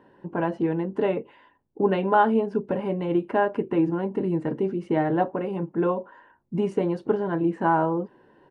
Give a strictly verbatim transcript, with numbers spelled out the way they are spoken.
comparación entre una imagen súper genérica que te hizo una inteligencia artificial a, por ejemplo, diseños personalizados